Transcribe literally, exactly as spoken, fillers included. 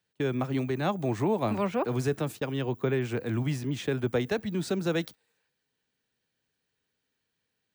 Marion Bénard, bonjour. Bonjour. Vous êtes infirmière au collège Louise Michel de Païta, puis nous sommes avec